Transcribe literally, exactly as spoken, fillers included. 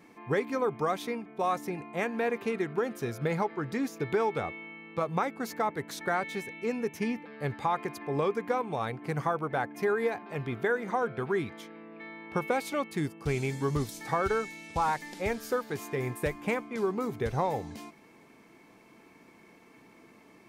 Regular brushing, flossing, and medicated rinses may help reduce the buildup, but microscopic scratches in the teeth and pockets below the gum line can harbor bacteria and be very hard to reach. Professional tooth cleaning removes tartar, plaque, and surface stains that can't be removed at home.